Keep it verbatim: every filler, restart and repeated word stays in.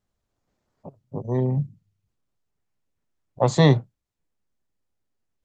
Eh, Así.